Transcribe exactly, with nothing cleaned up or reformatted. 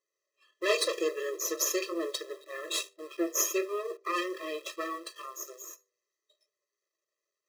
Later evidence of settlement to the parish includes several Iron Age roundhouses.